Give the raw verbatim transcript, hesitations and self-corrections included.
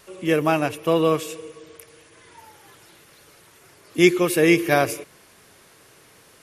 y hermanas todos, hijos e hijas